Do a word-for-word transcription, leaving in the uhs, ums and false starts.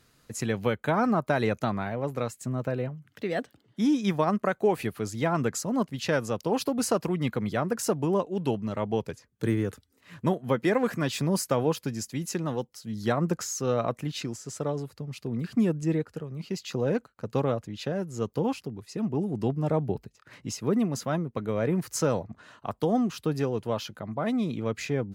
ВК Наталья Танаева. Здравствуйте, Наталья. Привет. И Иван Прокофьев из Яндекса. Он отвечает за то, чтобы сотрудникам Яндекса было удобно работать. Привет. Ну, во-первых, начну с того, что действительно вот Яндекс отличился сразу в том, что у них нет директора, у них есть человек, который отвечает за то, чтобы всем было удобно работать. И сегодня мы с вами поговорим в целом о том, что делают ваши компании и вообще